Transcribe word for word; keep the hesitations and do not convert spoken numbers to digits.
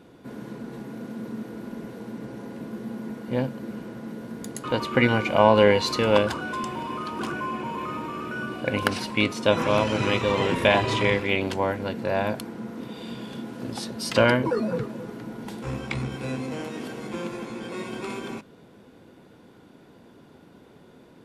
Yep. That's pretty much all there is to it. And you can speed stuff up and make it a little bit faster if you're getting bored like that. Just hit start.